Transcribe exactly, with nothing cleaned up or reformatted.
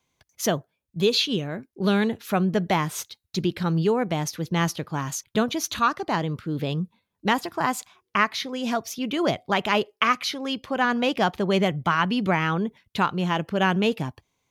So this year, learn from the best to become your best with Masterclass. Don't just talk about improving. Masterclass actually helps you do it. Like I actually put on makeup the way that Bobbi Brown taught me how to put on makeup.